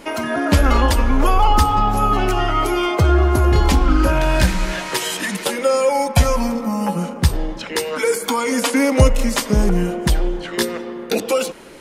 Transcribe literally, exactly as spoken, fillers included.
que tu n'as aucun remords. Laisse-toi ici, moi qui saigne. Pour toi, je...